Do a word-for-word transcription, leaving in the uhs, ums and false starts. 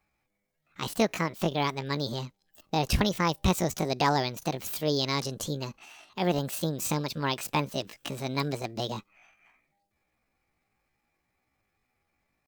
I still can't figure out the money here. There are twenty-five pesos to the dollar instead of three in Argentina. Everything seems so much more expensive because the numbers are bigger.